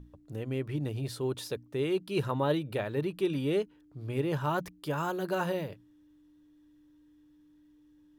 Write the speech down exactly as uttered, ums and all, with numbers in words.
अपने में भी नहीं सोच सकते कि हमारी गैलरी के लिए मेरे हाथ क्या लगा है।